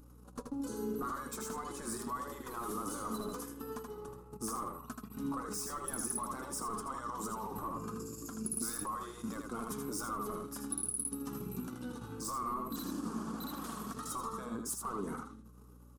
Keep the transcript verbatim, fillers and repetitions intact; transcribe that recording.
برای چشمانی که زیبایی می‌بینند و زرا زارا، کلکسیونی از زیباترین ساعت‌های روز اروپا. زیبایی، دقت، ظرافت. زارا، ساخت اسپانیا.